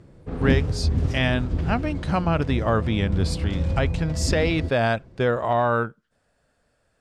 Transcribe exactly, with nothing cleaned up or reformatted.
rigs, and having come out of the R V industry, I can say that there are